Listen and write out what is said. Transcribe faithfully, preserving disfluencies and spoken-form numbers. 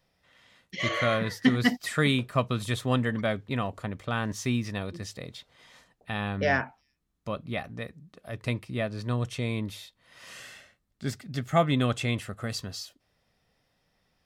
because there was three couples just wondering about, you know, kind of planned season out at this stage. Um, yeah. But yeah, the, I think, yeah, there's no change. There's, there's probably no change for Christmas.